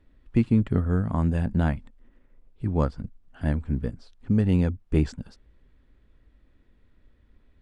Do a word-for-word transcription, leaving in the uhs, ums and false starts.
Speaking to her on that night, he wasn't, I am convinced, committing a baseness.